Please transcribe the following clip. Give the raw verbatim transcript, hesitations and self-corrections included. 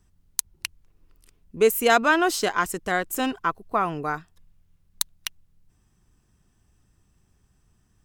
Besiaba no hyɛ asetarten akokɔangua.